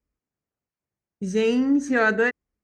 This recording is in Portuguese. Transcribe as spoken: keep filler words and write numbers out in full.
Gente, eu adorei.